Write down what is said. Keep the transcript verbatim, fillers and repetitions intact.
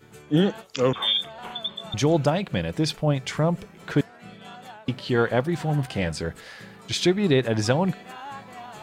Mm. Oh. Joel Dykman. At this point, Trump could cure every form of cancer, distribute it at his own